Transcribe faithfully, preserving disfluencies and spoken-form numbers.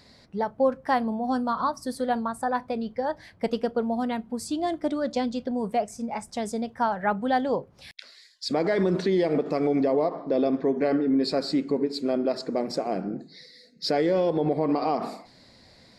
laporkan memohon maaf susulan masalah teknikal ketika permohonan pusingan kedua janji temu vaksin AstraZeneca Rabu lalu. Sebagai Menteri yang bertanggungjawab dalam program imunisasi COVID sembilan belas kebangsaan, saya memohon maaf